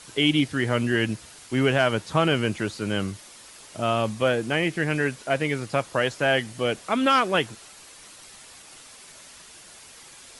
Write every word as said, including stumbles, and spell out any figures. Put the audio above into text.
eighty-three hundred, we would have a ton of interest in him. Uh, but ninety-three hundred, I think, is a tough price tag. But I'm not like